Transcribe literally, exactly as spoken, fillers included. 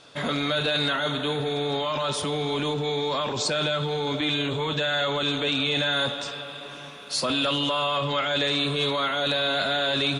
محمدًا عبده ورسوله أرسله بالهدى والبينات، صلى الله عليه وعلى آله